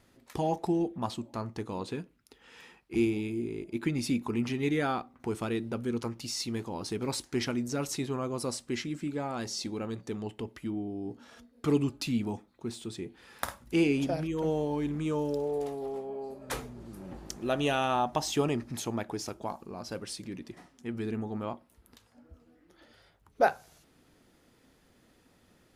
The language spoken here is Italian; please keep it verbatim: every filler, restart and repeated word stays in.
poco ma su tante cose. E, e quindi sì, con l'ingegneria puoi fare davvero tantissime cose, però specializzarsi su una cosa specifica è sicuramente molto più produttivo, questo sì. E il Certo. mio, il mio, la mia passione, insomma, è questa qua, la cyber security, e vedremo come va. Beh,